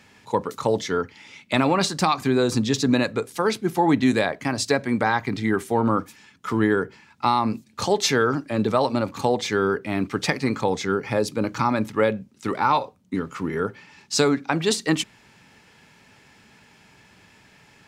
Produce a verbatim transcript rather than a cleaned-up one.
corporate culture. And I want us to talk through those in just a minute. But first, before we do that, kind of stepping back into your former career, um, culture and development of culture and protecting culture has been a common thread throughout your career. So I'm just interested.